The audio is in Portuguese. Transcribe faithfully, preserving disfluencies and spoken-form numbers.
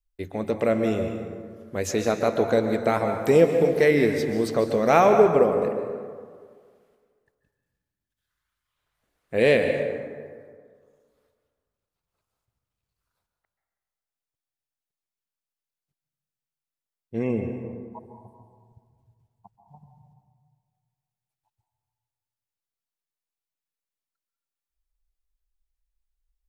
E conta pra mim, mas você já tá tocando guitarra há um tempo? Como que é isso? Música autoral, meu brother? É. Hum.